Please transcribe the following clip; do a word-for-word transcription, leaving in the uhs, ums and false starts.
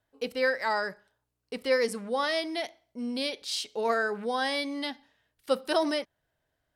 If there are, if there is one niche or one fulfillment